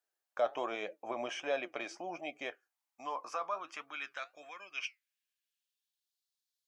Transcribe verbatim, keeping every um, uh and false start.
которые вымышляли прислужники, но забавы те были такого рода, что